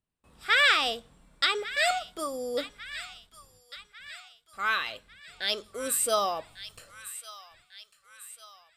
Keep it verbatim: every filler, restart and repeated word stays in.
Hi, I'm Hampu. Hi, I'm Usopp.